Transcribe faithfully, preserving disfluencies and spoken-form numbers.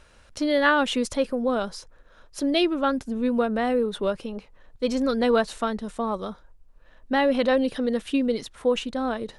But in an hour she was taken worse. Some neighbour ran to the room where Mary was working. They did not know where to find her father. Mary had only come in a few minutes before she died.